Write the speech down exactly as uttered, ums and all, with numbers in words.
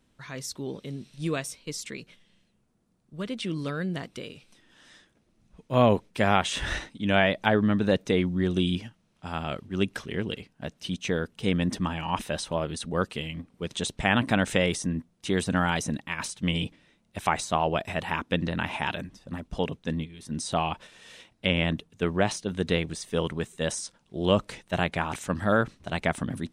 high school in U S history. What did you learn that day? Oh, gosh. You know, I, I remember that day really, uh, really clearly. A teacher came into my office while I was working with just panic on her face and tears in her eyes and asked me if I saw what had happened, and I hadn't. And I pulled up the news and saw. And the rest of the day was filled with this look that I got from her, that I got from every